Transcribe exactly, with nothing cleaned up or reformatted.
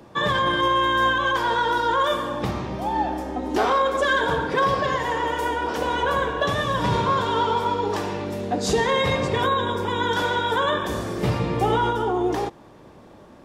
Change.